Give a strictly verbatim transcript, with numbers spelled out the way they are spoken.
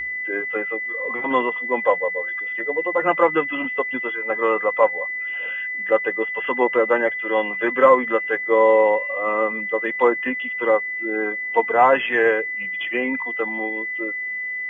to jest ogromną zasługą Pawła Bałlikowskiego, bo to tak naprawdę w dużym stopniu też jest nagroda dla Pawła. I dla tego sposobu opowiadania, który on wybrał i dla tego, um, dla tej poetyki, która w obrazie i w dźwięku temu